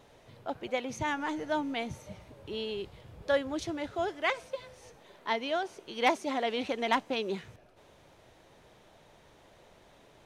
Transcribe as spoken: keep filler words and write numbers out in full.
hospitalizada más de dos meses y estoy mucho mejor, gracias a Dios y gracias a la Virgen de las Peñas.